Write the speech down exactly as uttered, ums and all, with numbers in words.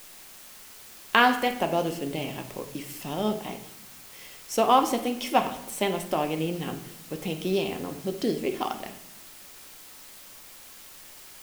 Allt detta bör du fundera på i förväg. Så avsätt en kvart senast dagen innan och tänk igenom hur du vill ha det.